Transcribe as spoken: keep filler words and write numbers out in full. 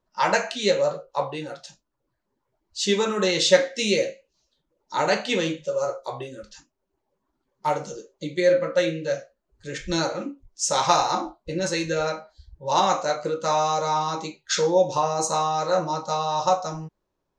அடக்கியவர் அப்படின்னு அர்த்தம். சிவனுடைய சக்தியை அடக்கி வைத்தவர் அப்படின்னு அர்த்தம். அடுத்தது, இப்பேற்பட்ட இந்த கிருஷ்ணர் சஹா என்ன செய்தார்? வாத கிருதாராதிக்ஷோபாசார மதாஹதம்